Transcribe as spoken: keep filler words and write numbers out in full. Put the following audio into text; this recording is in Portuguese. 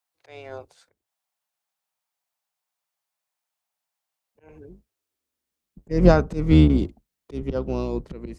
Tem outros. Uhum. Teve, a- teve, teve alguma outra vez